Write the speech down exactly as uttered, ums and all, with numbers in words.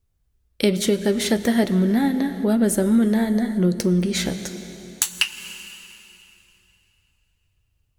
Ebicweka bishatu ahari munaana waabazamu munaana nootunga ishatu.